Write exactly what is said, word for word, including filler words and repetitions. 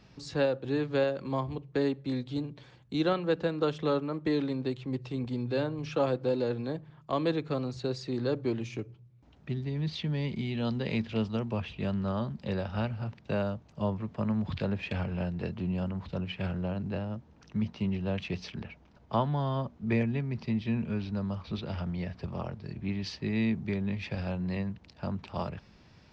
Səbri ve Mahmud Bey Bilgin, İran vətəndaşlarının Berlindeki mitinginden müşahidələrini Amerikanın sesiyle bölüşüb. Bildiyimiz kimi İranda etirazlar başlayandan elə hər həftə Avropanın müxtəlif şəhərlərində, dünyanın müxtəlif şəhərlərində mitinglər keçirilir. Amma Berlin mitinginin özünə məxsus əhəmiyyəti vardı. Birisi Berlin şəhərinin həm tarixi